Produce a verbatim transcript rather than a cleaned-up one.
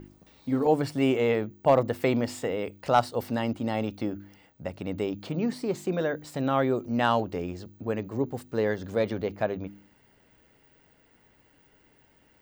You're obviously uh, part of the famous uh, class of nineteen ninety-two back in the day. Can you see a similar scenario nowadays when a group of players graduate the academy?